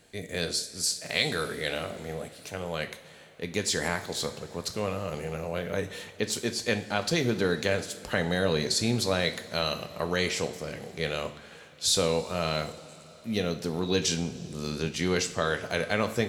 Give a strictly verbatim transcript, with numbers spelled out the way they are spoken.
is this anger, you know. I mean, like, kind of like, it gets your hackles up, like, what's going on, you know? I, I, it's, it's, and I'll tell you who they're against primarily. It seems like uh, a racial thing, you know? So, uh, you know, the religion, the, the Jewish part, I, I don't think